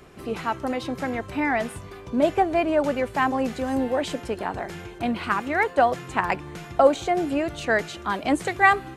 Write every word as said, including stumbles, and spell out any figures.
If you have permission from your parents, make a video with your family doing worship together and have your adult tag Ocean View Church on Instagram